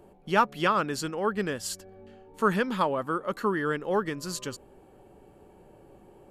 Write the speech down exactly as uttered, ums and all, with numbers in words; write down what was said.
Yap Yan is an organist. For him, however, a career in organs is just